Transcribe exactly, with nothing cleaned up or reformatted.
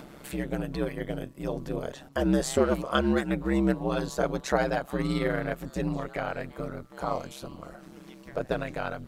if you're going to do it, you're going to, you'll do it. And this sort of unwritten agreement was I would try that for a year, and if it didn't work out, I'd go to college somewhere. But then I got a